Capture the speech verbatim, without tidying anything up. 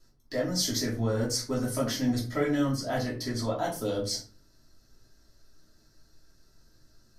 Demonstrative words, whether functioning as pronouns, adjectives, or adverbs,